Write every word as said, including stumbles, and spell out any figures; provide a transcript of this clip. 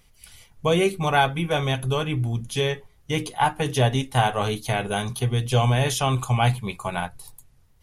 با یک مربی و مقداری بودجه یک اپ جدید طراحی کردند که به جامعهشان کمک میکند.